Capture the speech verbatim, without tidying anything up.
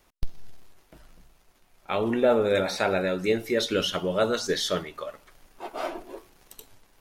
A un lado de la sala de audiencias los abogados de Sony Corp.